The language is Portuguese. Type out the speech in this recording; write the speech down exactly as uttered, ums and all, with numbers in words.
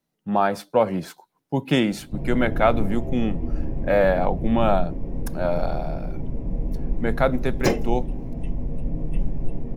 mais pró-risco. Por que isso? Porque o mercado viu com é, alguma... É, o mercado interpretou